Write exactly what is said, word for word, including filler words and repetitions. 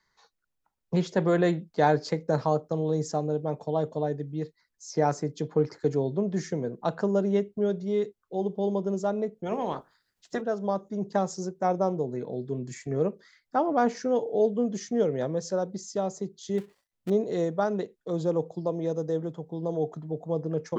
İşte böyle gerçekten halktan olan insanları ben kolay kolay da bir siyasetçi, politikacı olduğunu düşünmedim. Akılları yetmiyor diye olup olmadığını zannetmiyorum ama işte biraz maddi imkansızlıklardan dolayı olduğunu düşünüyorum. Ama ben şunu olduğunu düşünüyorum ya. Mesela bir siyasetçinin e, ben de özel okulda mı ya da devlet okulunda mı okudum okumadığına çok